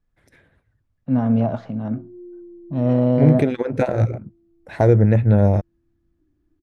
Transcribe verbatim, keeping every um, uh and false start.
نعم يا أخي، نعم. ممكن آه، لو انت حابب ان احنا